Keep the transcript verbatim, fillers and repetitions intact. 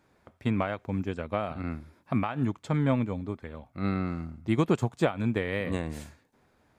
잡힌 마약 범죄자가 음. 한 만 육천 명 정도 돼요. 음. 이것도 적지 않은데 예, 예.